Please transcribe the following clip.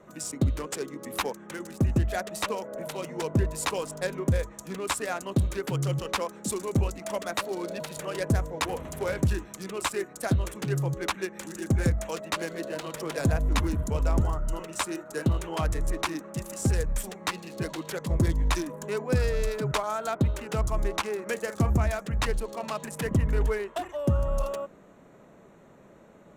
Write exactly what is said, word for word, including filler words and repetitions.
This thing we don't tell you before. May we still dey try to stop before you update the scores. L O L, you know say I not today for cho cho cho. So nobody call my phone if it's not yet time for war. For F J, you know say time not today for play play. We dey beg all the men make them not throw their life away. But that one, no me say they don't know how they take it. If he said two minutes, they go check on where you did. Hey way, wahala pikin don't come again. Make them come fire brigade to come and please take him away. Uh-oh.